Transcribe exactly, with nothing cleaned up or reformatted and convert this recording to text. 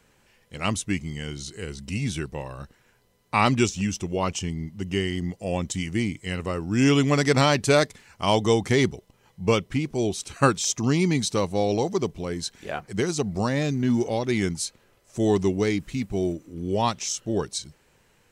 and I'm speaking as as Geezer Bar, I'm just used to watching the game on T V. And if I really want to get high tech, I'll go cable. But people start streaming stuff all over the place. Yeah. There's a brand new audience for the way people watch sports.